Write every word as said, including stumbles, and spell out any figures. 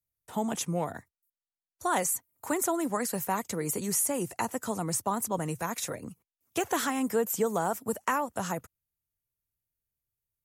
so much more. Plus, Quince only works with factories that use safe, ethical, and responsible manufacturing. Get the high-end goods you'll love without the high